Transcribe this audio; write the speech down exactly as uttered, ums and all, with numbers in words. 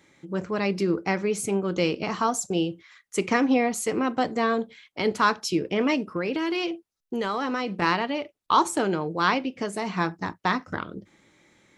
with what I do every single day. It helps me to come here, sit my butt down and talk to you. Am I great at it? No. Am I bad at it? Also no. Why? Because I have that background.